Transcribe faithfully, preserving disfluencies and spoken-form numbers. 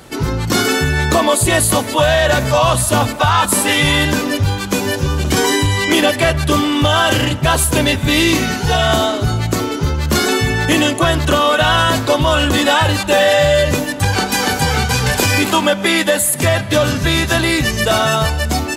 Como si eso fuera cosa fácil. Mira que tú marcaste mi vida y no encuentro ahora cómo olvidarte. Y tú me pides que te olvide, linda,